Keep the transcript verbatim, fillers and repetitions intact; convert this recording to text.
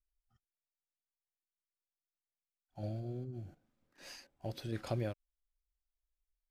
어, 어, 도저히 감이 안